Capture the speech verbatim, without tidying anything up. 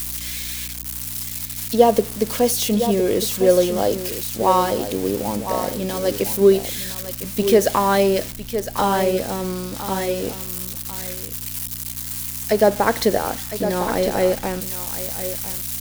yeah, the, the question yeah, here the, is the really like, is why really do we want that? You know, like if we, that, you know, like if because we, I, because I, um, I, I, I got back to that. I you know, I, I, I, um, you know, I, I,